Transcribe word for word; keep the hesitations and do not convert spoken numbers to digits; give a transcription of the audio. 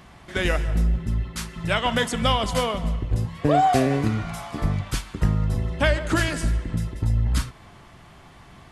There you are. Y'all gonna make some noise for her. Hey, Chris.